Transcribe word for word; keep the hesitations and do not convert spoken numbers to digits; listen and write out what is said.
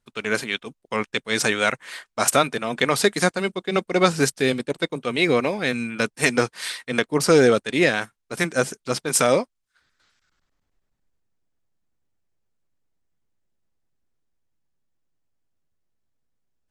tutoriales en YouTube, cual te puedes ayudar bastante, ¿no? Aunque no sé, quizás también, ¿por qué no pruebas este, meterte con tu amigo, ¿no? En la, en los- en el curso de batería. ¿Lo has, in- has- lo has pensado?